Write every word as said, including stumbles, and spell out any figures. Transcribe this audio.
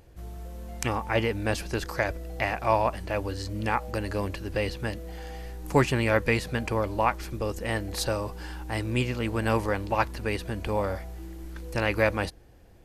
No, I didn't mess with this crap at all, and I was not going to go into the basement. Fortunately, our basement door locked from both ends, so I immediately went over and locked the basement door. Then I grabbed my